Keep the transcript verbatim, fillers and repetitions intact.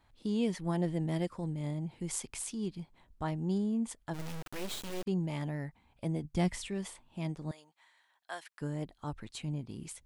He is one of the medical men who succeed by means of an ingratiating manner in the dexterous handling of good opportunities.